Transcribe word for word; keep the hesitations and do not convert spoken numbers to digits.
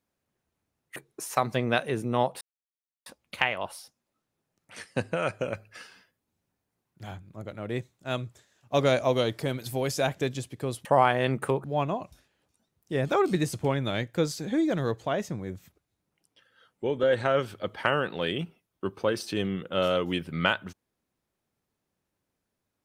something that is not chaos. Nah, I got no idea. Um, I'll go. I'll go Kermit's voice actor just because. Brian Cook. Why not? Yeah, that would be disappointing though, because who are you going to replace him with? Well, they have apparently replaced him uh, with Matt